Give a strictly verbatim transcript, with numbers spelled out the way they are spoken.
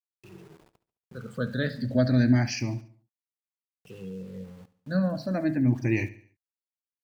Creo que fue el tres y cuatro de mayo. Eh, no, solamente me gustaría ir.